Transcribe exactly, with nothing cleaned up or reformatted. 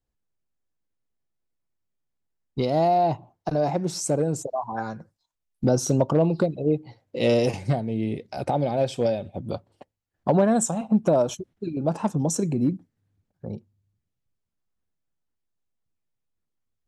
ياه، انا ما بحبش السردين الصراحه يعني. بس المكرونه ممكن ايه، إيه يعني اتعامل عليها شويه بحبها. عموما انا صحيح، انت شفت المتحف المصري الجديد يعني؟